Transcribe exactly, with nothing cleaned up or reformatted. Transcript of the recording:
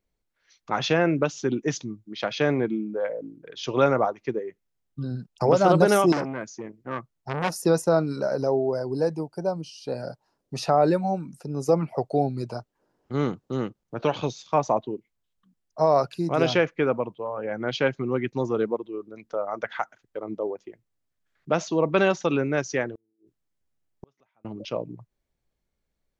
عشان بس الاسم، مش عشان ال- الشغلانه بعد كده ايه. مم. هو انا بس عن ربنا نفسي، يوفق الناس يعني. اه. عن نفسي مثلا لو ولادي وكده مش مش هعلمهم في النظام الحكومي ده. امم امم هتروح خاص خاص على طول. اه اكيد وانا يعني. شايف كده برضو، اه يعني انا شايف من وجهة نظري برضو ان انت عندك حق في الكلام دوت يعني. بس وربنا ييسر للناس يعني، ويصلح حالهم ان شاء الله.